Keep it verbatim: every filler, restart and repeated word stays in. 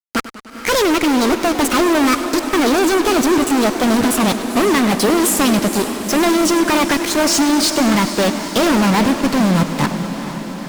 彼の中に眠っていた才能は一派の友人たる人物によって見出され、門番がじゅういっさいの時、その友人から学費を支援してもらって絵を学ぶことになった。